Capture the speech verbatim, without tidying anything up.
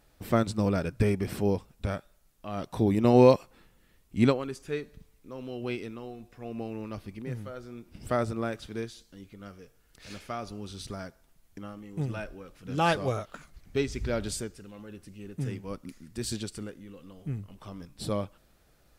Fans know like the day before that, all right, cool. You know what? You don't want this tape? No more waiting, no promo, no nothing. Give me mm. a thousand, thousand likes for this, and you can have it. And a thousand was just like, you know what I mean? It was mm. light work for them. Light so work. Basically, I just said to them, I'm ready to get the tape, mm. but this is just to let you lot know mm. I'm coming. So